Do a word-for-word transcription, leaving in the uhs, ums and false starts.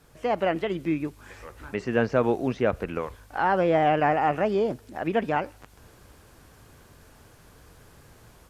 Però ens hi pillo. Mais c'est dans ça on s'y a fait l'or. Ah, ben, al Rayer, a Villarreal.